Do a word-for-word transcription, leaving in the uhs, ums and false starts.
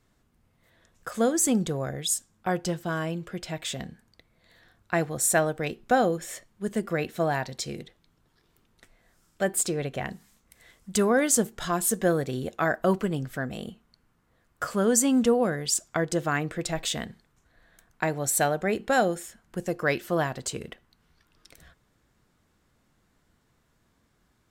Closing doors are divine protection. I will celebrate both with a grateful attitude. Let's do it again. Doors of possibility are opening for me. Closing doors are divine protection. I will celebrate both with a grateful attitude.